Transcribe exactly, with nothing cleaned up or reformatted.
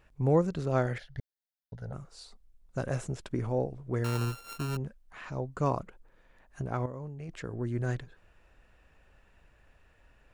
more the desire to be whole in us, that essence to be whole, wherein is seen how God and our own nature were united.